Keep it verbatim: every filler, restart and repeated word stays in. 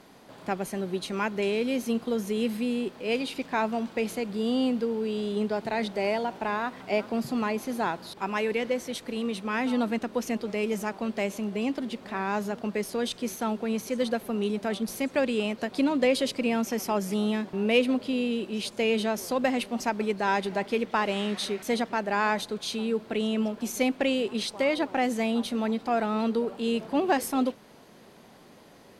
estava sendo vítima deles, inclusive eles ficavam perseguindo e indo atrás dela para é, consumar esses atos. A maioria desses crimes, mais de noventa por cento deles, acontecem dentro de casa, com pessoas que são conhecidas da família, então a gente sempre orienta que não deixe as crianças sozinhas, mesmo que esteja sob a responsabilidade daquele parente, seja padrasto, tio, primo, que sempre esteja presente, monitorando e conversando.